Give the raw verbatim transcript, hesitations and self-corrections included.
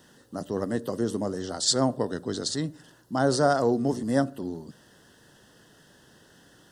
naturalmente, talvez de uma legislação, qualquer coisa assim, mas a, o movimento